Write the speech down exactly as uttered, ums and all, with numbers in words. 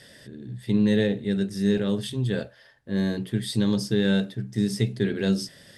filmlere ya da dizilere alışınca e, Türk sineması ya Türk dizi sektörü biraz